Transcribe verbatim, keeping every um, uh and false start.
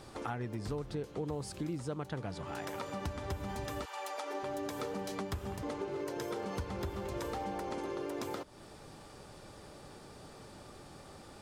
ardhi zote unaosikiliza matangazo haya.